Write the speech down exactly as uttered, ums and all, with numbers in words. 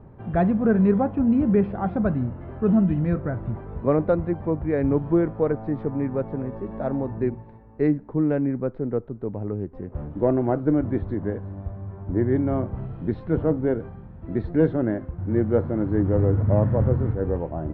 গাজীপুরের নির্বাচন নিয়ে বেশ আশাবাদী প্রধান দুই মেয়র প্রার্থী। গণতান্ত্রিক প্রক্রিয়ায় নব্বইয়ের পরে যেসব নির্বাচন হয়েছে তার মধ্যে এই খুলনা নির্বাচনটা অত্যন্ত ভালো হয়েছে। গণমাধ্যমের দৃষ্টিতে বিভিন্ন বিশ্লেষকদের বিশ্লেষণে নির্বাচনে যেভাবে হওয়ার কথা ছিল সেভাবে হয়নি।